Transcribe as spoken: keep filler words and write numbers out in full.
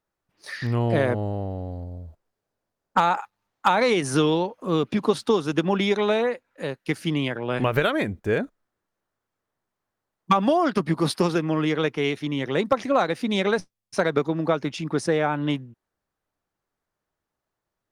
Eh No. ha ha reso, uhm, più costoso demolirle, ehm, che Ma finirle. veramente? Ma molto più costoso demolirle che finirle. In particolare finirle sarebbe comunque altri cinque sei anni